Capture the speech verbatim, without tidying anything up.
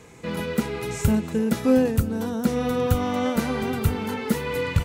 satu pena